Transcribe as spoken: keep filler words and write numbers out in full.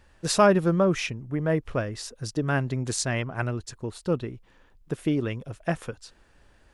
The side of emotion we may place as demanding the same analytical study, the feeling of effort.